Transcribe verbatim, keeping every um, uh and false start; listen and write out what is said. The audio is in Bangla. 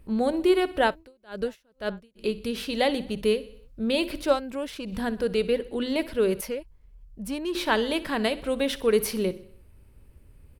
মন্দিরে প্রাপ্ত দ্বাদশ শতাব্দীর একটি শিলালিপিতে মেঘচন্দ্র সিদ্ধান্তদেবের উল্লেখ রয়েছে, যিনি সাল্লেখানায় প্রবেশ করেছিলেন।